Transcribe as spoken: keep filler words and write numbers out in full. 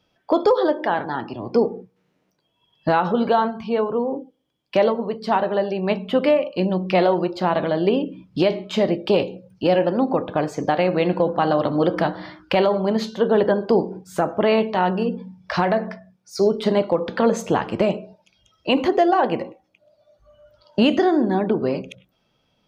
ಕುತೂಹಲಕ್ಕೆ ಕಾರಣ ಆಗಿರೋದು ರಾಹುಲ್ ಗಾಂಧಿಯವರು ಕೆಲವು ವಿಚಾರಗಳಲ್ಲಿ ಮೆಚ್ಚುಗೆ, ಇನ್ನು ಕೆಲವು ವಿಚಾರಗಳಲ್ಲಿ ಎಚ್ಚರಿಕೆ ಎರಡನ್ನೂ ಕೊಟ್ಟು ಕಳಿಸಿದ್ದಾರೆ. ವೇಣುಗೋಪಾಲ್ ಅವರ ಮೂಲಕ ಕೆಲವು ಮಿನಿಸ್ಟ್ರುಗಳಿಗಂತೂ ಸಪರೇಟಾಗಿ ಖಡಕ್ ಸೂಚನೆ ಕೊಟ್ಟು ಕಳಿಸಲಾಗಿದೆ. ಇಂಥದ್ದೆಲ್ಲ ಆಗಿದೆ. ಇದರ ನಡುವೆ